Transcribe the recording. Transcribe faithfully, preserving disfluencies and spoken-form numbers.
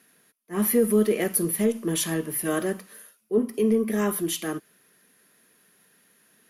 Dafür wurde er zum Feldmarschall befördert und in den Grafenstand.